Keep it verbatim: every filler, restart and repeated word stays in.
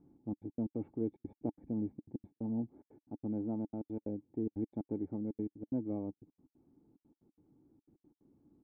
takže jsem trošku větší vztah k těm listnatým stromům a to neznamená, že ty jehličnaté bychom měli zanedbávat.